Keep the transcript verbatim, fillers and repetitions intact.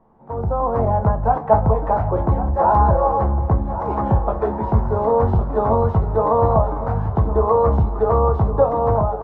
Anataka kuweka kwenye mtaro. My baby she do, she do, she do, she do, she do, she do.